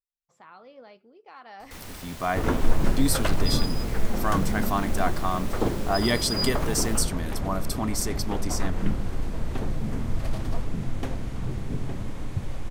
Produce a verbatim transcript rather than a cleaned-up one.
Sally, like we gotta. If you buy the Producers Edition from Triphonic dot com, uh, you actually get this instrument. It's one of twenty-six multi-sample.